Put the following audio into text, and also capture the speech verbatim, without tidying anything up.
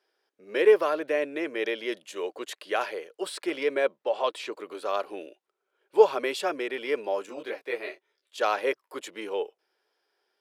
मेरे वालिदैन ने मेरे लिए जो कुछ किया है उसके लिए मैं बहुत शुक्रगुजार हूँ। वो हमेशा मेरे लिए मौजूद रहते हैं, चाहे कुछ भी हो।